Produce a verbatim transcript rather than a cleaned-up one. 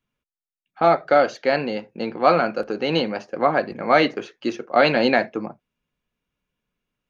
H K Scan'i ning vallandatud inimeste vaheline vaidlus kisub aina inetumalt.